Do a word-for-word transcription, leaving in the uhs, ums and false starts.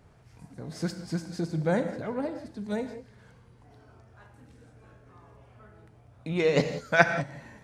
That was Sister, Sister, Sister Banks. All right, Sister Banks. Yeah.